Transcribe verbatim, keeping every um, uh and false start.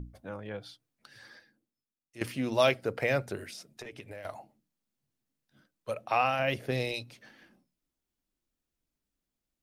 now, yes. If you like the Panthers, take it now. But I think